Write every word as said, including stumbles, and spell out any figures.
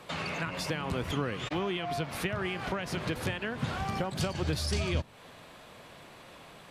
Knocks down the three. Williams, a very impressive defender, comes up with a steal.